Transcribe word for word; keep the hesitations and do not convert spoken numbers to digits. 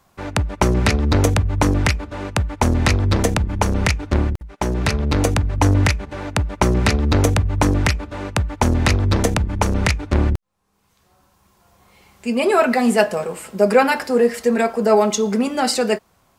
W imieniu organizatorów, do grona których w tym roku dołączył Gminny Ośrodek